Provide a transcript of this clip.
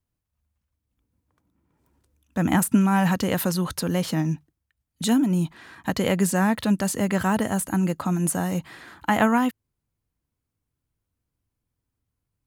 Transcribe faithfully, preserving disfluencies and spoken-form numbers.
Beim ersten Mal hatte er versucht zu lächeln. »Germany«, hatte er gesagt, und dass er gerade erst angekommen sei. »I arrived